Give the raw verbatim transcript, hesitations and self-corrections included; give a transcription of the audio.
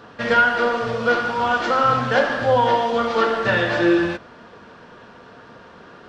家中的过程，等我稳稳的。